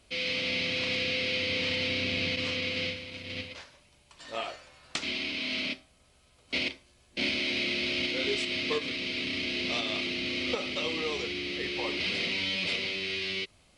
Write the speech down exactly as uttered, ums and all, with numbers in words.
Alright. That is perfect. Uh, we're on the A part.